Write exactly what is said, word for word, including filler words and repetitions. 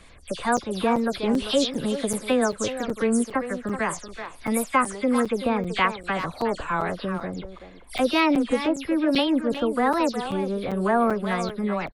The Celt again looked impatiently for the sails which were to bring the succor from Brest, and the Saxon was again backed by the whole power of England. Again, the victory remained with the well-educated and well-organized North.